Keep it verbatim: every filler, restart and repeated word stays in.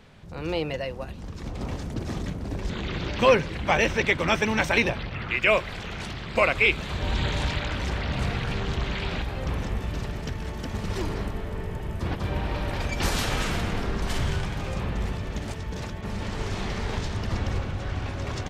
A mí me da igual. Cole, parece que conocen una salida. Y yo, por aquí.